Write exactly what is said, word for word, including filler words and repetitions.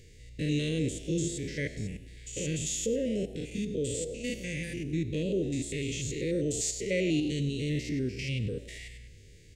and non-exclusive checking. So I'm storing up the people, so if I have to rebubble these stations, they will stay in the interior chamber.